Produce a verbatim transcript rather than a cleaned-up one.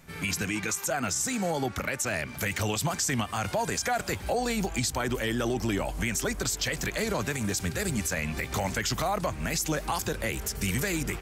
Izdevīgas cenas zīmolu precēm. Veikalos Maksima ar paldies karti olīvu izpaidu eļļa Luglio. viens litrs četri eiro deviņdesmit deviņi centi. Konfekšu kārba Nestle After Eight. Divi veidi.